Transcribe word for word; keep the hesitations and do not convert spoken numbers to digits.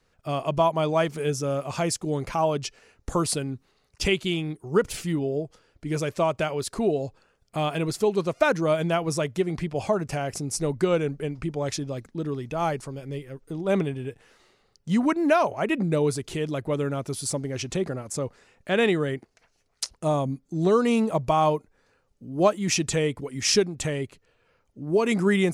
uh, about my life as a, a high school and college person, taking Ripped Fuel because I thought that was cool. Uh, and it was filled with ephedra, and that was like giving people heart attacks, and it's no good. And, and people actually like literally died from that, and they eliminated it. You wouldn't know. I didn't know as a kid, like whether or not this was something I should take or not. So at any rate, um, learning about what you should take, what you shouldn't take, what ingredients